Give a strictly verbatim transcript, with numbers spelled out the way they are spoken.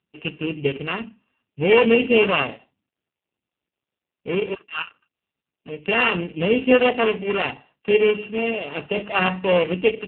tweet देखना है, वो नहीं खेल रहा है, ए, क्या नहीं खेल रहा था पूरा, फिर उसमें आप विकेट